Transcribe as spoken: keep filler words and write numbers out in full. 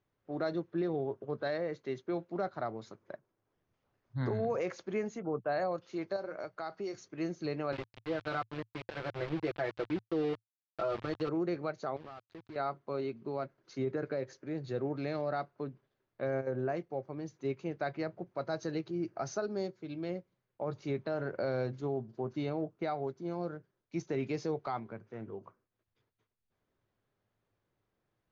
पूरा जो प्ले हो, होता है स्टेज पे वो पूरा खराब हो सकता है। तो वो हम्म। एक्सपीरियंसिव होता है, और थिएटर काफी एक्सपीरियंस लेने वाली चीज है। अगर आपने थिएटर अगर नहीं देखा है कभी तो अ, मैं जरूर एक बार चाहूंगा आपसे कि आप एक दो बार थिएटर का एक्सपीरियंस जरूर लें, और आप लाइव परफॉर्मेंस देखें, ताकि आपको पता चले कि असल में फिल्में और थिएटर अ, जो होती हैं वो क्या होती हैं, और किस तरीके से वो काम करते हैं लोग।